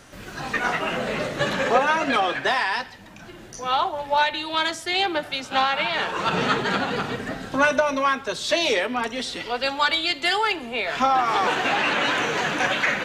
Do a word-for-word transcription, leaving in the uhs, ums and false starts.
Well, I know that. Well, well, why do you want to see him if he's not in? Well, I don't want to see him. I just... Well, then what are you doing here? Oh.